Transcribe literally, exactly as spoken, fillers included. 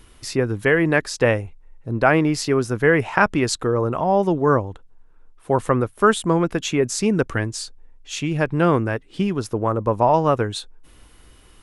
Dionysia the very next day, and Dionysia was the very happiest girl in all the world, for from the first moment that she had seen the prince, she had known that he was the one above all others